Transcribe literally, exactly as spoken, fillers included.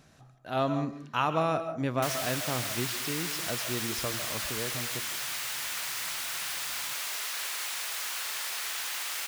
Ähm, aber mir war es einfach wichtig, als wir die Songs ausgewählt haben,